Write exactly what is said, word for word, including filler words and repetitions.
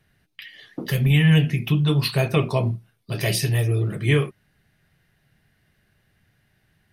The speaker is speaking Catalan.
Caminen en actitud de buscar quelcom, la caixa negra d'un avió.